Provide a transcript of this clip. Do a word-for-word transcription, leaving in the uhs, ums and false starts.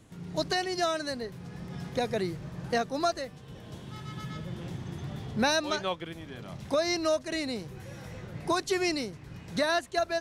उत्ते नहीं जान देंगे, क्या करिए? ये हुकूमत है। मैं कोई नौकरी नहीं दे रहा, कोई नौकरी नहीं, कुछ भी नहीं। गैस क्या